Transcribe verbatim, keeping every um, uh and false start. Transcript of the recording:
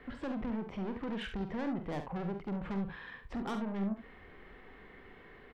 Solidarität wurde später mit der Covid-Impfung zum Argument